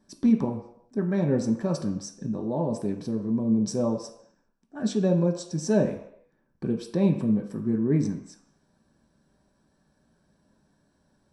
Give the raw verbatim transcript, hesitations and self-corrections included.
As people, their manners and customs, and the laws they observe among themselves, I should have much to say, but abstain from it for good reasons.